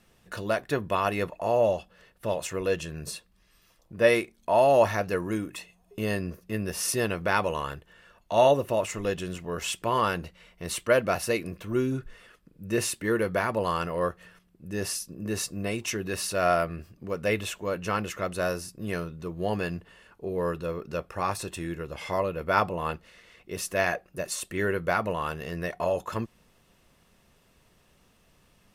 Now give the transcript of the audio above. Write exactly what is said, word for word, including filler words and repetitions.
collective body of all false religions. They all have their root in, in the sin of Babylon. All the false religions were spawned and spread by Satan through this spirit of Babylon, or this this nature, this um, what they what John describes as, you know, the woman or the the prostitute or the harlot of Babylon. It's that that spirit of Babylon, and they all come.